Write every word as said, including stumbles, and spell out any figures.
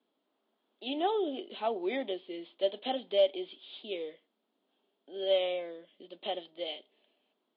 You know how weird this is? That the pet of dead is here. There is the pet of dead.